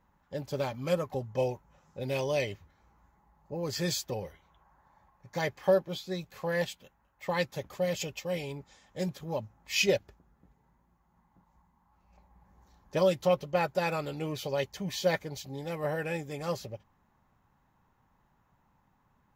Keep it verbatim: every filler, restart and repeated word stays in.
into that medical boat in L A. What was his story? The guy purposely crashed, tried to crash a train into a ship. They only talked about that on the news for like two seconds, and you never heard anything else about it.